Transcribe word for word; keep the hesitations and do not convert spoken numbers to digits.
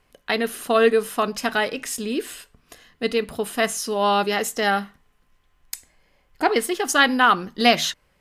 eine Folge von Terra X lief mit dem Professor, wie heißt der? Ich komme jetzt nicht auf seinen Namen. Lesch.